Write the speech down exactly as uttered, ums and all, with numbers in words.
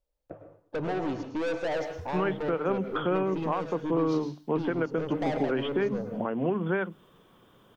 Noi sperăm că asta să însemne pentru bucureșteni mai mult verde,